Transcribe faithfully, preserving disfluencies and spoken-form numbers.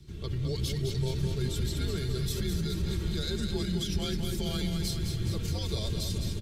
I've been watching what the marketplace was doing and seeing that, you know, everybody was trying to find a product